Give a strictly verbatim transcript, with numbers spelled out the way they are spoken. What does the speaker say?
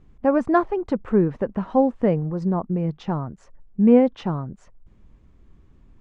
There was nothing to prove that the whole thing was not mere chance, mere chance.